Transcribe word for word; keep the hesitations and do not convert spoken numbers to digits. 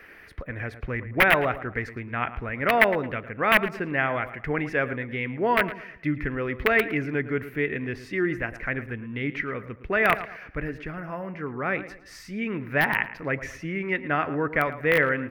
and has played well after basically not playing at all. And Duncan Robinson now after twenty-seven in game one, dude can really play, isn't a good fit in this series. That's kind of the nature of the playoffs. But as John Hollinger writes, seeing that, like seeing it not work out there, and